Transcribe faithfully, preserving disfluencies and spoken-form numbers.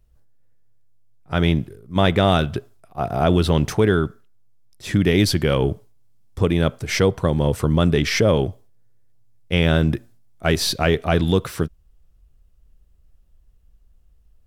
I mean, my God, I, I was on Twitter two days ago putting up the show promo for Monday's show, and I, I, I look for